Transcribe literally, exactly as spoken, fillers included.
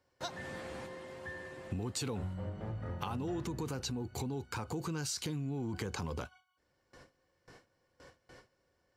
もちろんあの男たちもこの過酷な試験を受けたのだ。